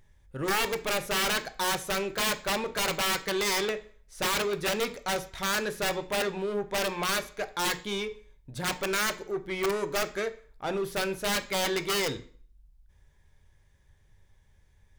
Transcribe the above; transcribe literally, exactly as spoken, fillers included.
रोग प्रसारक आशंका कम करबाक लेल सार्वजनिक स्थान सब पर मुंह पर मास्क आकि झपनाक उपयोगक अनुशंसा कयल गेल।